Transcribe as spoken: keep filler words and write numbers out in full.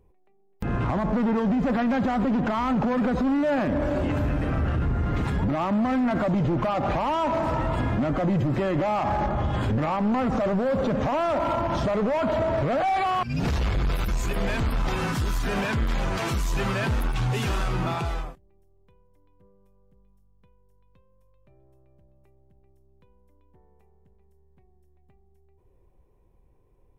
हम अपने विरोधी से कहना चाहते कि कान खोल कर सुन लें, ब्राह्मण न कभी झुका था न कभी झुकेगा। ब्राह्मण सर्वोच्च था, सर्वोच्च रहेगा।